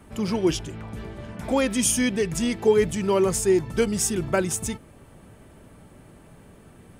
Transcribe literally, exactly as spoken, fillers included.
toujours rejeté. Corée du Sud dit Corée du Nord lancé deux missiles balistiques